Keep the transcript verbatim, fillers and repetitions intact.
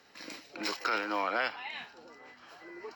Look at it all, eh?